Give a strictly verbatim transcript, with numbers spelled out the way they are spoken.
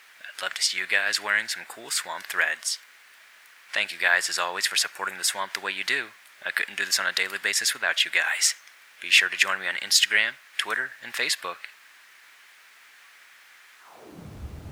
I'd love to see you guys wearing some cool swamp threads. Thank you guys as always for supporting the swamp the way you do. I couldn't do this on a daily basis without you guys. Be sure to join me on Instagram, Twitter, and Facebook.